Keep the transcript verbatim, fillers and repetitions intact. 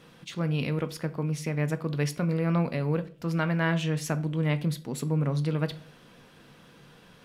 Člení Európska komisia viac ako dvesto miliónov eur. To znamená, že sa budú nejakým spôsobom rozdeľovať